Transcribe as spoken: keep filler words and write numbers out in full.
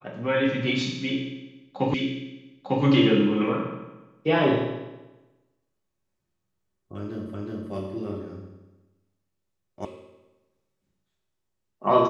Hadi böyle bir değişik bir koku, koku geliyordu burnuma. Yani Aynen aynen farklılar ya. al